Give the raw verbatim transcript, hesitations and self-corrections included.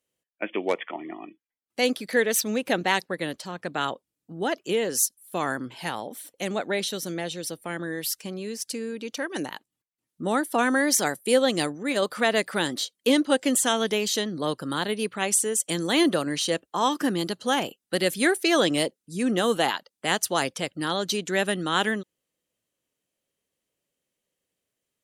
as to what's going on. Thank you, Curtis. When we come back, we're going to talk about what is farm health and what ratios and measures of farmers can use to determine that. More farmers are feeling a real credit crunch. Input consolidation, low commodity prices, and land ownership all come into play. But if you're feeling it, you know that. That's why technology-driven modern